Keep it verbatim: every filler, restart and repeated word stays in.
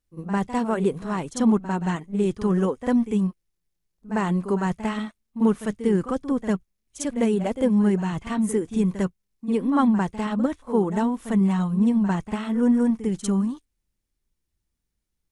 bà ta gọi điện thoại cho một bà bạn để thổ lộ tâm tình. Bạn của bà ta, một Phật tử có tu tập, trước đây đã từng mời bà tham dự thiền tập, những mong bà ta bớt khổ đau phần nào nhưng bà ta luôn luôn từ chối.